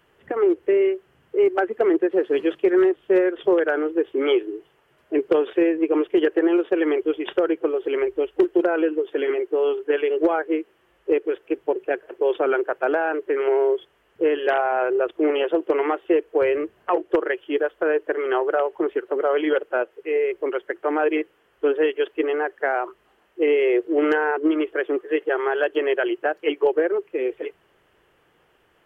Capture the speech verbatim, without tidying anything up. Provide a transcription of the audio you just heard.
Básicamente, eh, básicamente es eso, ellos quieren ser soberanos de sí mismos. Entonces, digamos que ya tienen los elementos históricos, los elementos culturales, los elementos de lenguaje, eh, pues que porque acá todos hablan catalán, tenemos eh, la, las comunidades autónomas se pueden autorregir hasta determinado grado, con cierto grado de libertad eh, con respecto a Madrid. Entonces ellos tienen acá eh, una administración que se llama la Generalitat, el gobierno, que es el